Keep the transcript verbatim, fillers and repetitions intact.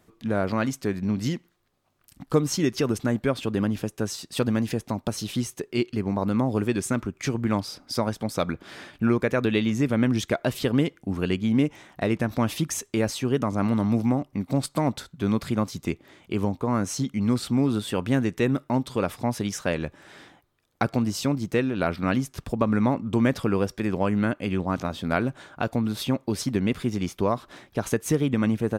La journaliste nous dit « Comme si les tirs de sniper sur des, manifesta- sur des manifestants pacifistes et les bombardements relevaient de simples turbulences, sans responsable. Le locataire de l'Elysée va même jusqu'à affirmer, ouvrez les guillemets, elle est un point fixe et assurer dans un monde en mouvement une constante de notre identité, évoquant ainsi une osmose sur bien des thèmes entre la France et l'Israël. À condition, dit-elle, la journaliste, probablement d'omettre le respect des droits humains et du droit international, à condition aussi de mépriser l'histoire, car cette série de, manifesta-